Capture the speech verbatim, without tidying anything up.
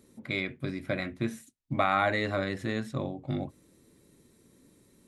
que pues diferentes bares a veces o como